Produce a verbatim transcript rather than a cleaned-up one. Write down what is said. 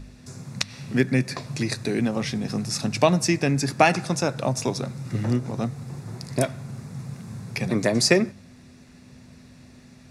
wird nicht gleich tönen wahrscheinlich. Und es könnte spannend sein, dann sich beide Konzerte anzuhören. Mhm. Oder? Ja. Genau. In dem Sinn.